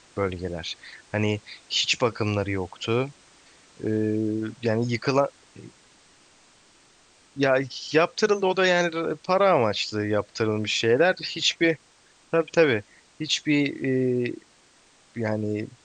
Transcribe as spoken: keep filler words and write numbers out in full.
bölgeler. Hani hiç bakımları yoktu. Ee, Yani yıkılan ya yaptırıldı, o da yani para amaçlı yaptırılmış şeyler. Hiçbir tabii tabii hiçbir e, yani